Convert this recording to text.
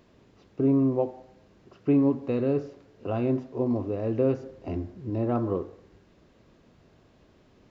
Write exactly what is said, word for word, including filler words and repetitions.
Springwood Springwood Terrace Lions Home of The Elders and Neram Road